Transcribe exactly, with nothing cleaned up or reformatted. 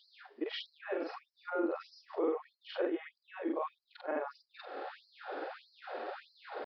Wir stellen sicher, dass die europäische Ebene überhaupt erst